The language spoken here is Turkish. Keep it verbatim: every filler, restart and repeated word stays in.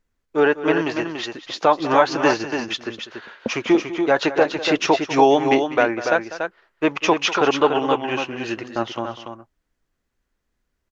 öğretmenim izletmişti. İstanbul Üniversitede izletilmişti. Çünkü, Çünkü gerçekten şey çok, çok yoğun bir belgesel, belgesel ve birçok çıkarımda bulunabiliyorsun izledikten sonra. sonra.